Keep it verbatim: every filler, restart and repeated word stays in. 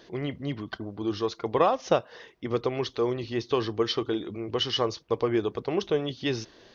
у них, них как бы будут жестко браться, и потому что у них есть тоже большой, большой шанс на победу, потому что у них есть